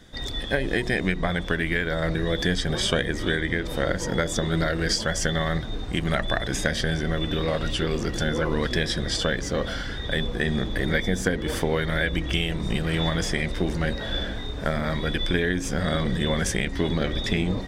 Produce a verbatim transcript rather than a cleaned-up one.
I, I think we're batting pretty good. Um, the rotation straight is really good for us, and that's something that we're stressing on. Even at practice sessions, you know, we do a lot of drills in terms of rotation straight. So, I, and, and like I said before, you know, every game, you know, you want to see improvement um, of the players. Um, you want to see improvement of the team.